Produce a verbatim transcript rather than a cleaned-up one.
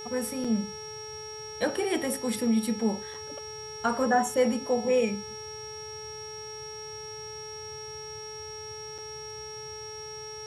Tipo assim, eu queria ter esse costume de, tipo, acordar cedo e correr.